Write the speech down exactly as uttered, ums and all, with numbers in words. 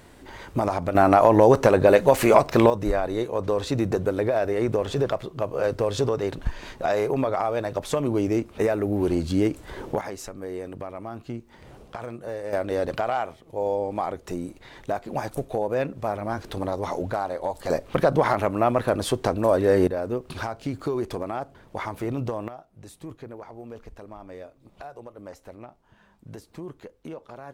madax banaana oo loogu talagalay qof iyo codka loo diyaariyay oo doorashadii dadba laga aaday doorashadii doorashadood ay u magacaabeen ay qabsoomi weyday ayaa lagu wareejiyay waxay sameeyeen baarlamaankii qaran yani qaraar oo ma aragtay laakiin waxay ku koobeen baarlamaanka tobnaad wax u gaaray oo kale marka waxaan rabnaa markaan isu tagno ayaa yiraahdo haakii koob iyo tobnaad waxaan fiirin doonaa dastuurkana waxa uu meel ka tilmaamaya aad uma dhameystirna dastuurka iyo qaraar